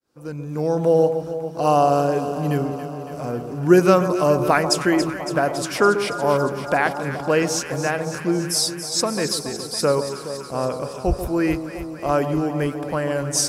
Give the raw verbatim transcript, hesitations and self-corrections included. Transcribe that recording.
The normal, uh, you know, uh, rhythm of Vine Street Baptist Church are back in place, and that includes Sunday school. So uh, hopefully uh, you will make plans